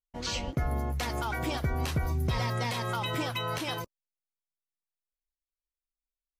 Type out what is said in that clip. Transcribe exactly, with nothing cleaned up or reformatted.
That's a pimp. That, that's a pimp, pimp.